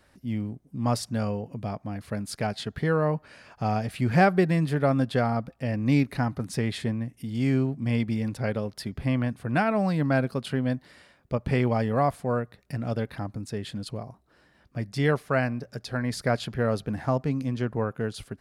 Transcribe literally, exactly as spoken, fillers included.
You must know about my friend Scott Shapiro. Uh, if you have been injured on the job and need compensation, you may be entitled to payment for not only your medical treatment, but pay while you're off work and other compensation as well. My dear friend, attorney Scott Shapiro, has been helping injured workers for